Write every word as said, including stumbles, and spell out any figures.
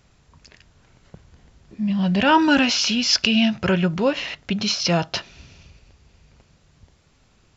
мелодрамы российские про любовь пятьдесят